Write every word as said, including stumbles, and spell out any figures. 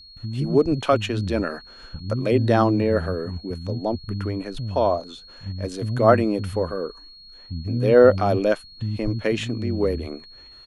He wouldn't touch his dinner, but laid down near her with the lump between his paws, as if guarding it for her. And there I left him patiently waiting,